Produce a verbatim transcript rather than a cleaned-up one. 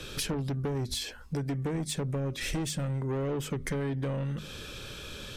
Debates. The debates about Hsing were also carried on